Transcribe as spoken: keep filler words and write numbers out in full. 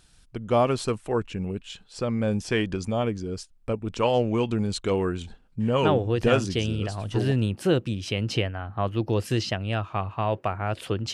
the goddess of fortune, which some men say does not exist, but which all wilderness goers know 那我会这样建议啦，就是你这笔闲钱啊，好，如果是想要好好把它存起